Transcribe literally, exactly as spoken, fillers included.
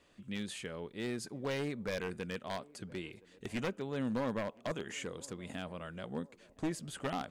news show is way better than it ought to be. If you'd like to learn more about other shows that we have on our network, please subscribe.